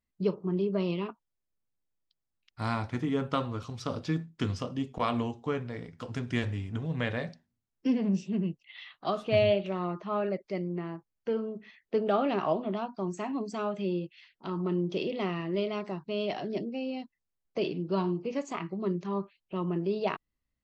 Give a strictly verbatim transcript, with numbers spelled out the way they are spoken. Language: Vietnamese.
giục mình đi về đó. À thế thì yên tâm rồi, không sợ chứ tưởng sợ đi quá lố quên lại cộng thêm tiền thì đúng là mệt đấy. Ok, rồi thôi lịch trình à, tương tương đối là ổn rồi đó. Còn sáng hôm sau thì ờ, mình chỉ là lê la cà phê ở những cái tiệm gần cái khách sạn của mình thôi, rồi mình đi dạo